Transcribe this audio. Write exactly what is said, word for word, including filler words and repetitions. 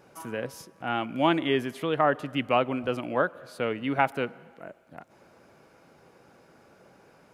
to this. Um, one is it's really hard to debug when it doesn't work, so you have to